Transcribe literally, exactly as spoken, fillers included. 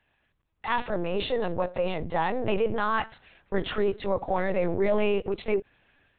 affirmation of what they had done. They did not retreat to a corner. They really, which they